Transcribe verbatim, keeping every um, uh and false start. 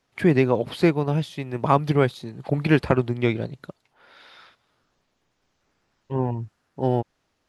애초에 내가 없애거나 할 수 있는 마음대로 할 수 있는 공기를 다룬 능력이라니까. 어, 어.